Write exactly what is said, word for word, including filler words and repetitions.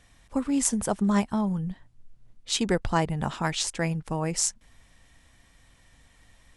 "For reasons of my own," she replied in a harsh, strained voice.